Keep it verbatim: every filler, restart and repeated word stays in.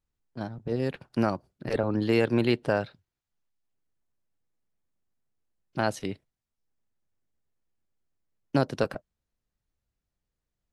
A ver, no, era un líder militar. Ah, sí. No, te toca.